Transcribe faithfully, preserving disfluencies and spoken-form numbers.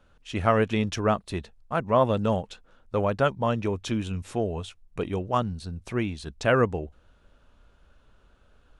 She hurriedly interrupted. I'd rather not, though I don't mind your twos and fours, but your ones and threes are terrible.